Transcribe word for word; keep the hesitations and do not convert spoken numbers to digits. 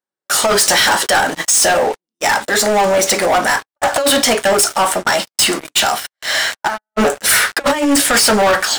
close to half done. So yeah, there's a long ways to go on that. But those would take those off of my to-read shelf. Um, going for some more